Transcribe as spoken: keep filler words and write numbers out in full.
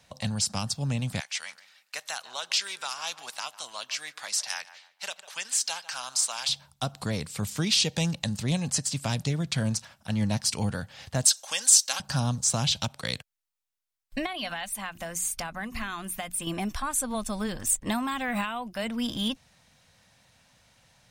and responsible manufacturing. Get that luxury vibe without the luxury price tag. Hit up quince.com slash upgrade for free shipping and three sixty-five day returns on your next order. That's quince.com slash upgrade. Many of us have those stubborn pounds that seem impossible to lose, no matter how good we eat